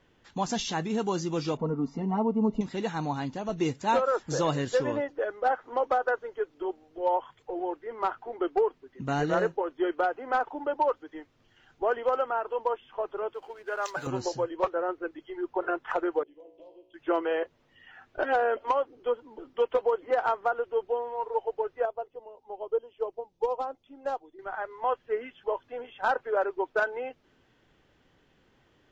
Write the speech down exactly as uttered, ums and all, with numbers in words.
ما اصلا شبیه بازی با ژاپن و روسیه نبودیم و تیم خیلی هماهنگتر و بهتر ظاهر شد. ببینید وقت ما بعد از اینکه دو باخت آوردیم محکوم به برد بودیم. بله. برای بازی‌های بعدی محکوم به برد بودیم. والیبال مردم باش خاطرات خوبی دارن، مردم با والیبال دارن زندگی میکنن، تب والیبال تو جامعه. ما دو, دو تا بازی اول و دوم رو خب بازی اول که مقابل ژاپن واقعا تیم نبودیم، ما سه هیچ باختیم، هیچ حرفی برای گفتن نیست.